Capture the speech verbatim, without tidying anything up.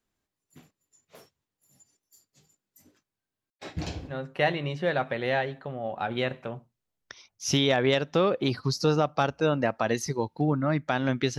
Nos queda el inicio de la pelea ahí como abierto. Sí, abierto y justo es la parte donde aparece Goku, ¿no? Y Pan lo empieza